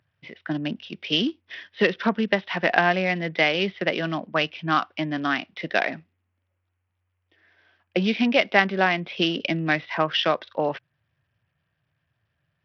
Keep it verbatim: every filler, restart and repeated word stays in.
it's going to make you pee. So it's probably best to have it earlier in the day so that you're not waking up in the night to go. You can get dandelion tea in most health shops or